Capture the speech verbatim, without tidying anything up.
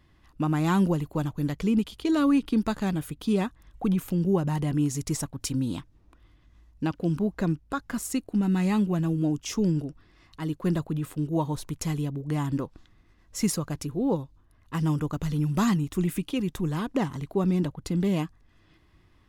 Mama yangu alikuwa anakwenda kliniki kila wiki mpaka anafikia kujifungua baada ya miezi tisa kutimia. Nakumbuka mpaka siku mama yangu anaumwa uchungu, alikwenda kujifungua hospitali ya Bugando. Sisi wakati huo anaondoka pale nyumbani tulifikiri tu labda alikuwa ameenda kutembea.